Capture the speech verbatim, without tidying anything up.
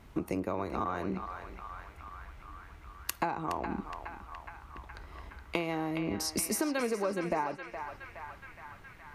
something going on at home. And sometimes it wasn't bad.